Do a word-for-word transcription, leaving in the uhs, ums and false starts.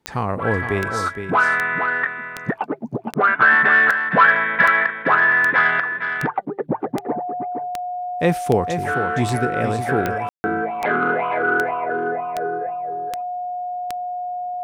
guitar or bass. F forty uses the L F O.